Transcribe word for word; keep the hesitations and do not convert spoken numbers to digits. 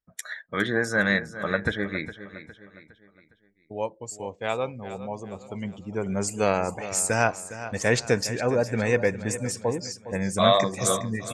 مفيش زي زمان والّا أنت شايف إيه؟ هو بُص، هو فعلًا هو معظم الأفلام الجديدة اللي نازلة باحسّها ما فيهاش تمثيل أوي قد ما هي بقت business خالص، يعني زمان آه كنت تحس بالضبط. إن